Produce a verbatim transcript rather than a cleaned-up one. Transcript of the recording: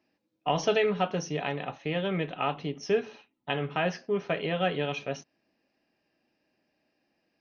Außerdem hatte sie eine Affäre mit Artie Ziff, einem High-School-Verehrer ihrer Schwester.